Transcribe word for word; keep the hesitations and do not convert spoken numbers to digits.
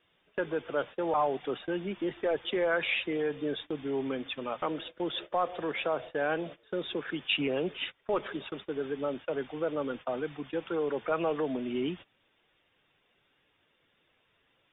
de traseu auto, să zic, este aceeași din studiul menționat. Am spus patru șase ani sunt suficienți, pot fi surse de finanțare guvernamentale, bugetul european al României